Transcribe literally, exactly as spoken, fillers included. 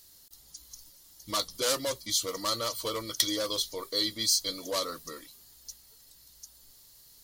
McDermott y su hermana fueron criados por Avis en Waterbury.